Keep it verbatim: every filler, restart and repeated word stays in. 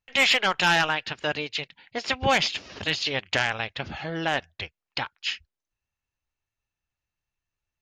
traditional dialect of the region is the West Frisian dialect of Hollandic Dutch.